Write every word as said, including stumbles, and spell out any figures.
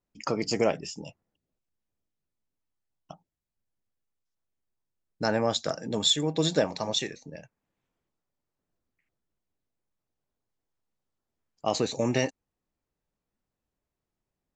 いっかげつぐらいですね。慣れました。でも仕事自体も楽しいですね。あ、そうです。音電、